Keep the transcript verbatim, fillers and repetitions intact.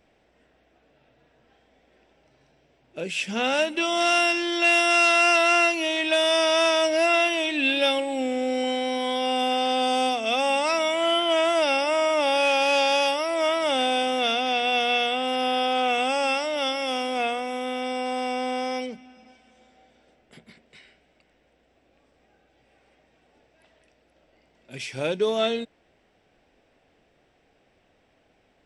أشهد أن لا إله إلا الله أشهد أن